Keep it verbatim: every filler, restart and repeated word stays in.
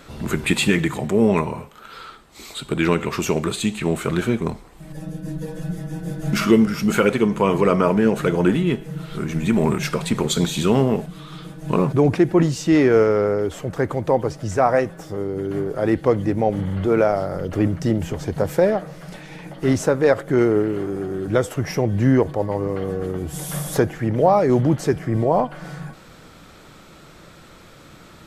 Vous faites piétiner avec des crampons, alors... C'est pas des gens avec leurs chaussures en plastique qui vont faire de l'effet, quoi. Je, comme, je me fais arrêter comme pour un vol à main armée en flagrant délit. Je me dis, bon, je suis parti pour cinq six ans, voilà. Donc les policiers euh, sont très contents parce qu'ils arrêtent euh, à l'époque des membres de la Dream Team sur cette affaire. Et il s'avère que l'instruction dure pendant sept huit mois, et au bout de sept huit mois,